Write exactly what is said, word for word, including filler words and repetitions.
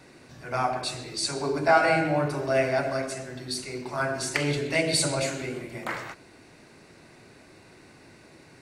and opportunities. So without any more delay, I'd like to introduce Gabe Klein to the stage, and thank you so much for being here, Gabe.